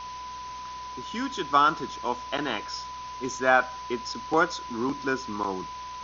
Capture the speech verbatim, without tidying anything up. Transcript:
The huge advantage of N X is that it supports rootless mode.